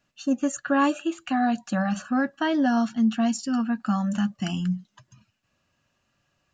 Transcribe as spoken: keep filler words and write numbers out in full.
He describes his character as hurt by love and tries to overcome that pain.